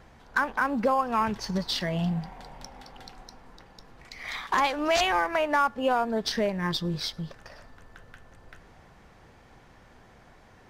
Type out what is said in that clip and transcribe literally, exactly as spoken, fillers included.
I'm I'm going on to the train. I may or may not be on the train as we speak.